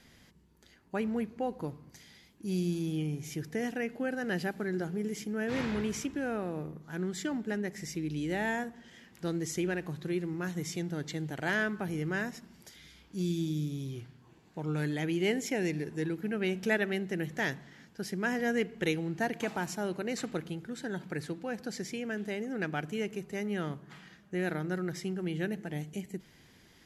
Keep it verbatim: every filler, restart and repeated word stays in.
o hay muy poco. Y si ustedes recuerdan, allá por el dos mil diecinueve el municipio anunció un plan de accesibilidad donde se iban a construir más de ciento ochenta rampas y demás, y por lo, la evidencia de, de lo que uno ve claramente no está. Entonces, más allá de preguntar qué ha pasado con eso, porque incluso en los presupuestos se sigue manteniendo una partida que este año debe rondar unos cinco millones para este